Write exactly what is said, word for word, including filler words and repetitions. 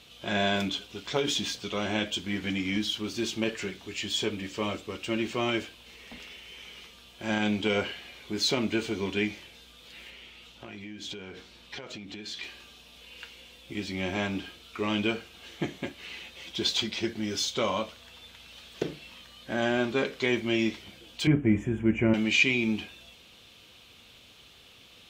and the closest that I had to be of any use was this metric, which is seventy-five by twenty-five, and uh, with some difficulty I used a cutting disc using a hand grinder just to give me a start, and that gave me two pieces which I machined